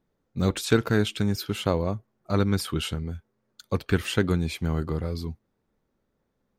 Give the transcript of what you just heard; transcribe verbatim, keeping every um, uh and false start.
Nauczycielka jeszcze nie słyszała, ale my słyszymy. Od pierwszego nieśmiałego razu.